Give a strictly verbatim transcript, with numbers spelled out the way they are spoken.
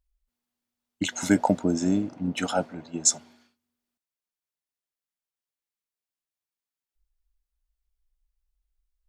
Ils pouvaient composer une durable liaison.